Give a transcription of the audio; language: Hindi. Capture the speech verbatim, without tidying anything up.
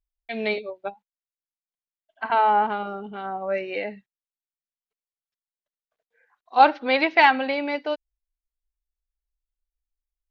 टाइम नहीं होगा। हाँ हाँ हाँ, वही है। और मेरी फैमिली में तो